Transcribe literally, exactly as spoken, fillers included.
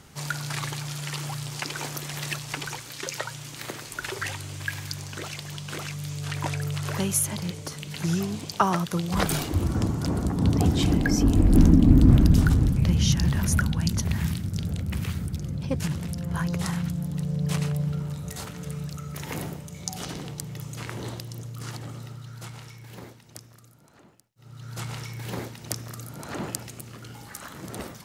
They said it. You are the one. They chose you. They showed us the way to them. Hidden like them.